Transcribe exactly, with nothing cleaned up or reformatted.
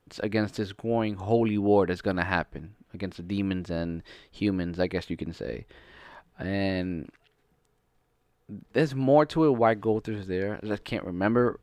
against this growing holy war that's gonna happen against the demons and humans, I guess you can say. And there's more to it why Gothor's there. I just can't remember